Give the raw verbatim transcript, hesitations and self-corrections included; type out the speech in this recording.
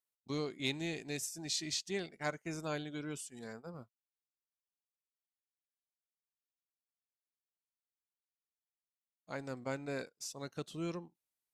Bu yeni neslin işi iş değil. Herkesin halini görüyorsun yani, değil mi? Aynen, ben de sana katılıyorum.